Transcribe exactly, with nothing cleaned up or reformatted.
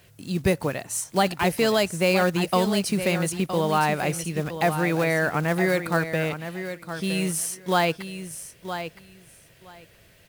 ubiquitous. Like, ubiquitous. I feel like they like, are the only like two famous people alive. I see them everywhere, on every red carpet. On every red carpet. He's like, he's like,